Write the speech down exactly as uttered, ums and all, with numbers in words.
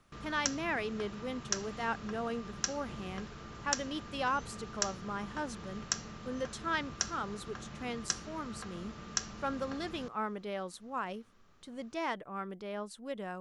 Can I marry midwinter without knowing beforehand how to meet the obstacle of my husband when the time comes which transforms me from the living Armadale's wife to the dead Armadale's widow?